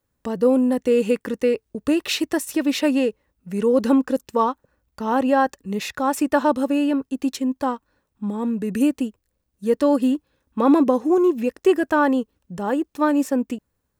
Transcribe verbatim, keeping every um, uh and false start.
पदोन्नतेः कृते उपेक्षितस्य विषये विरोधं कृत्वा कार्यात् निष्कासितः भवेयम् इति चिन्ता मां बिभेति, यतो हि मम बहूनि व्यक्तिगतानि दायित्वानि सन्ति।